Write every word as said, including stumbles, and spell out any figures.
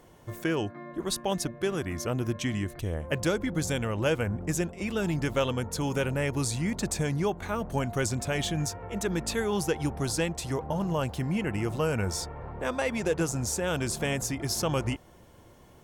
fulfill your responsibilities under the duty of care. Adobe Presenter eleven is an e-learning development tool that enables you to turn your PowerPoint presentations into materials that you'll present to your online community of learners. Now, maybe that doesn't sound as fancy as some of the